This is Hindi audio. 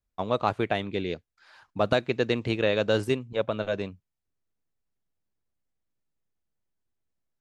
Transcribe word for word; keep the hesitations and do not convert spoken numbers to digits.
आऊँगा काफ़ी टाइम के लिए। बता कितने दिन ठीक रहेगा, दस दिन या पंद्रह दिन?